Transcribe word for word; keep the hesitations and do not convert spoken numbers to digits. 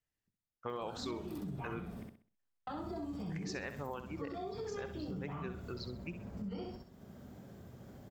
Können wir auch so, also, du kriegst ja einfach mal an jeder Ecke, kriegst einfach so weg, so ein Ding.